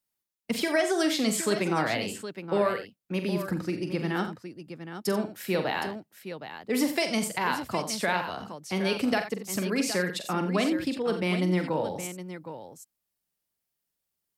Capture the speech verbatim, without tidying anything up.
If your resolution is slipping already, or maybe you've completely given up, don't feel bad. There's a fitness app called Strava, and they conducted some research on when people abandon their goals.